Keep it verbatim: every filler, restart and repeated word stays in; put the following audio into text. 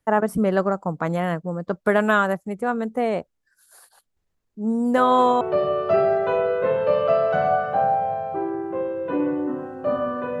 para ver si me logro acompañar en algún momento, pero no, definitivamente no.